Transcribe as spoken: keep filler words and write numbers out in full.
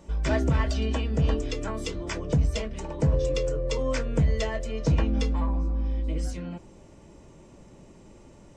Faz parte de mim, não se ilude, sempre ilude. Procuro o melhor de ti, uh, nesse mundo.